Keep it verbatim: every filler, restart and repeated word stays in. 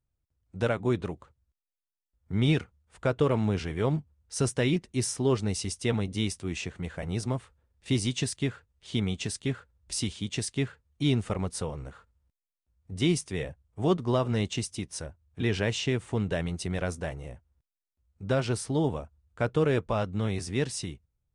Дорогой друг, мир, в котором мы живем, состоит из сложной системы действующих механизмов, физических, химических, психических и информационных. Действие – вот главная частица, лежащая в фундаменте мироздания. Даже слово, которое по одной из версий